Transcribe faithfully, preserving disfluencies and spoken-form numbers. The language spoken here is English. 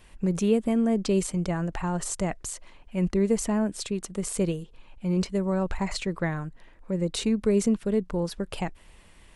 Medea then led Jason down the palace steps, and through the silent streets of the city, and into the royal pasture ground, where the two brazen-footed bulls were kept.